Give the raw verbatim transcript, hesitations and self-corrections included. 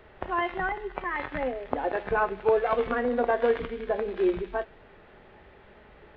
Zwei Kleinigkeiten. Ja, das glaube ich wohl, aber ich meine immer, da sollten Sie wieder hingehen. Die